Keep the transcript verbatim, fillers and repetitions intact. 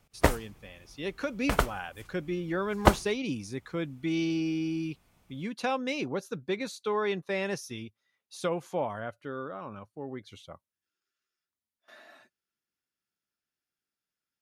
history in fantasy. It could be Vlad. It could be Yerman Mercedes. It could be, you tell me, what's the biggest story in fantasy so far after, I don't know, four weeks or so?